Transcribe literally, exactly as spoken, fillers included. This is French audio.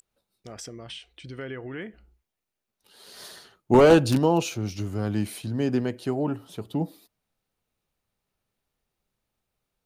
Ah, ça marche. Tu devais aller rouler? Ouais, dimanche, je devais aller filmer des mecs qui roulent, surtout.